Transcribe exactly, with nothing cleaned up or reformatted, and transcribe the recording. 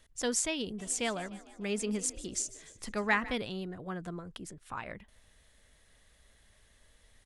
So saying, the sailor, raising his piece, took a rapid aim at one of the monkeys and fired.